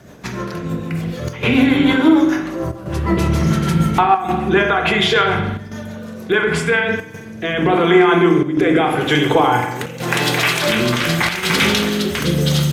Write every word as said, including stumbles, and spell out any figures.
Um, led by Keisha Livingston and Brother Leon Newton. We thank God for the junior choir.